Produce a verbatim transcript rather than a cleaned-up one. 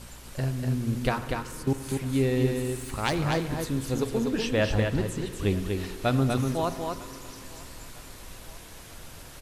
ähm, gar, gar so viel Freiheit bzw. Unbeschwertheit mit sich bringt, weil man sofort